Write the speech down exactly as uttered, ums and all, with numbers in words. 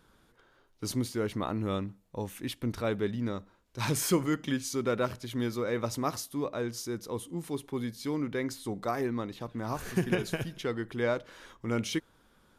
Das müsst ihr euch mal anhören. Auf Ich bin drei Berliner. Da ist so wirklich so, da dachte ich mir so, ey, was machst du als jetzt aus U F Os Position? Du denkst so, geil, Mann, ich habe mir Haftbefehl als Feature geklärt und dann schick